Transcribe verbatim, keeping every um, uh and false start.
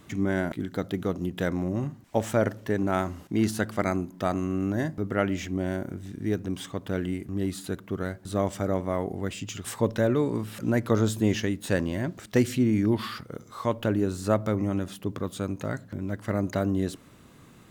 Mieliśmy kilka tygodni temu oferty na miejsca kwarantanny. Wybraliśmy w jednym z hoteli miejsce, które zaoferował właściciel w hotelu w najkorzystniejszej cenie. W tej chwili już hotel jest zapełniony w stu procentach. Na kwarantannie jest